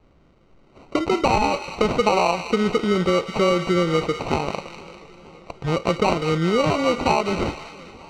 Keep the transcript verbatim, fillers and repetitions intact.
Something about, first of all, things that you enjoy doing with your child. Again, when you and your child is